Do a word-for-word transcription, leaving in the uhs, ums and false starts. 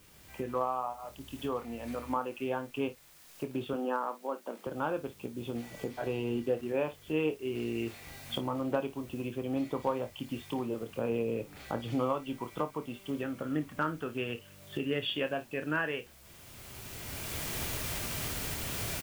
che lo ha tutti i giorni. È normale che anche che bisogna a volte alternare, perché bisogna dare idee diverse e insomma non dare punti di riferimento poi a chi ti studia, perché al giorno d'oggi purtroppo ti studiano talmente tanto che se riesci ad alternare